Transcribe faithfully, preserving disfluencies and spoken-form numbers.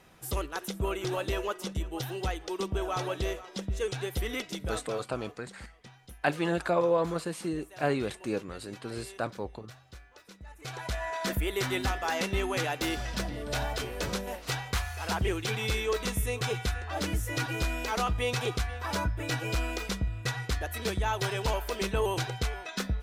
Pues todos también, pues al fin y al cabo vamos a, a divertirnos, entonces tampoco.